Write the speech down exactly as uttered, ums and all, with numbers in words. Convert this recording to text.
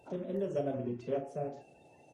Nach dem Ende seiner Militärzeit